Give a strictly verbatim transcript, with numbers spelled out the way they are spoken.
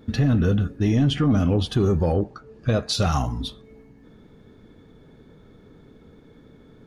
intended the instrumentals to evoke pet sounds.